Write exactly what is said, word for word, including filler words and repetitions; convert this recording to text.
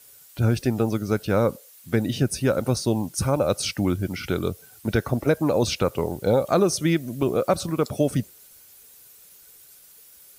Da habe ich denen dann so gesagt, ja, wenn ich jetzt hier einfach so einen Zahnarztstuhl hinstelle, mit der kompletten Ausstattung, ja, alles wie absoluter Profi.